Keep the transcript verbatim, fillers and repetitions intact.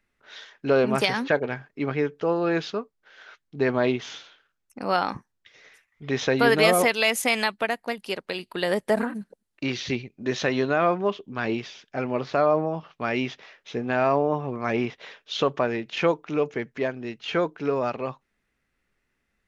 Lo demás es Ya, chacra. Imagínate todo eso de maíz. wow. Podría Desayunaba, ser la escena para cualquier película de terror. y sí, desayunábamos maíz, almorzábamos maíz, cenábamos maíz, sopa de choclo, pepián de choclo, arroz